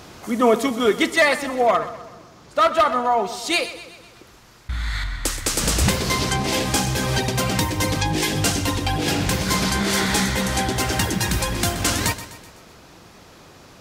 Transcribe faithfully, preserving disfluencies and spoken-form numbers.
We doing too good. Get your ass in the water. Stop dropping roll. Shit.